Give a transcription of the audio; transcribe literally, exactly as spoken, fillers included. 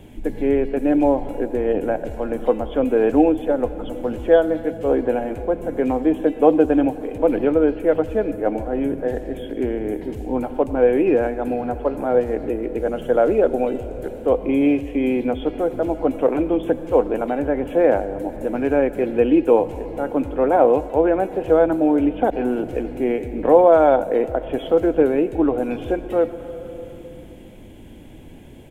Que tenemos de la, con la información de denuncias, los casos policiales, ¿cierto? Y de las encuestas que nos dicen dónde tenemos que ir. Bueno, yo lo decía recién, digamos, hay, eh, es eh, una forma de vida, digamos, una forma de, de, de ganarse la vida, como dice, ¿cierto? Y si nosotros estamos controlando un sector de la manera que sea, digamos, de manera de que el delito está controlado, obviamente se van a movilizar. El, el que roba eh, accesorios de vehículos en el centro de